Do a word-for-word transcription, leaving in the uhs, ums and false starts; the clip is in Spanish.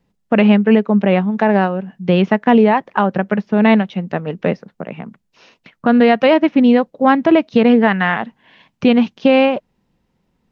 por ejemplo, le comprarías un cargador de esa calidad a otra persona en ochenta mil pesos, por ejemplo. Cuando ya te hayas definido cuánto le quieres ganar, tienes que